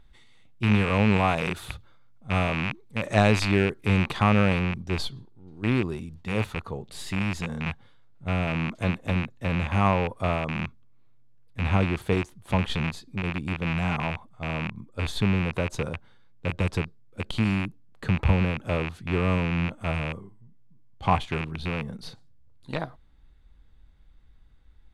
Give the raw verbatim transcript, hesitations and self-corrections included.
in your own life um, as you're encountering this really difficult season, um, and and and how um, and how your faith functions, maybe even now, um, assuming that that's a that that's a, a key component of your own uh, posture of resilience. Yeah.